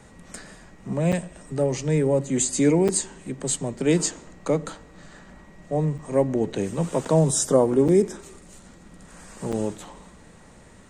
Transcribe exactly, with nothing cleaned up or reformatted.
Мы должны его отъюстировать и посмотреть, как он работает. Но пока он стравливает, вот.